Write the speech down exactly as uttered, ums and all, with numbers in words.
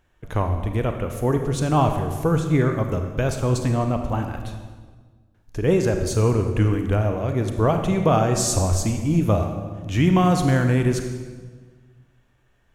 com to get up to forty percent off your first year of the best hosting on the planet. Today's episode of Dueling Dialogue is brought to you by Saucy Eva. G M A's marinade is